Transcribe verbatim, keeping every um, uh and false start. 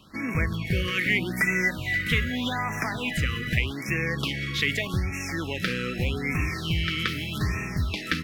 问个日子，天涯海角陪着你，谁叫你是我的唯一。